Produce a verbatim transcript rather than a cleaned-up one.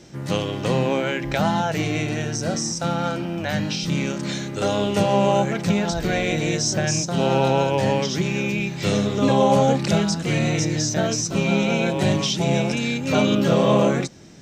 The Lord God is a sun and shield. The Lord gives grace and glory. The Lord gives grace and shield. The Lord